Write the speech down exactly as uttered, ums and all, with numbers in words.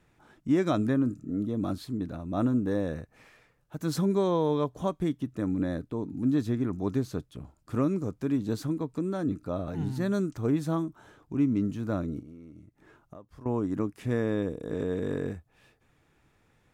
이해가 안 되는 게 많습니다. 많은데 하여튼 선거가 코앞에 있기 때문에 또 문제 제기를 못 했었죠. 그런 것들이 이제 선거 끝나니까 음. 이제는 더 이상 우리 민주당이 앞으로 이렇게